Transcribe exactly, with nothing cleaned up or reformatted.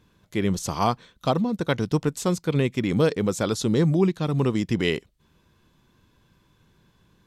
කිරීම සහ කර්මාන්ත කටයුතු ප්‍රතිසංස්කරණය කිරීම එම සැලසුමේ මූලික අරමුණ වී තිබේ.